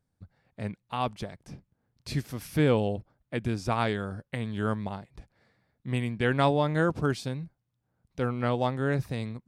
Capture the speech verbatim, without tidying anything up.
an object to fulfill a desire in your mind. Meaning they're no longer a person, they're no longer a thing,